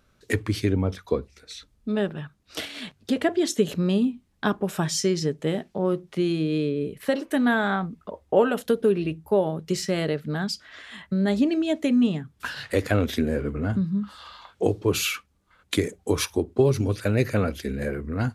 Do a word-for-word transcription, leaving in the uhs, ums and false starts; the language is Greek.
επιχειρηματικότητας. Βέβαια. Και κάποια στιγμή αποφασίζετε ότι θέλετε να όλο αυτό το υλικό της έρευνας να γίνει μια ταινία. Έκανα την έρευνα, mm-hmm. όπως και ο σκοπός μου όταν έκανα την έρευνα